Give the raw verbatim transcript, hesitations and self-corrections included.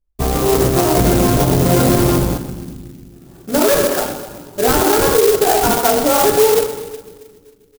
नमस्कार, रामनाथ आपका स्वागत है।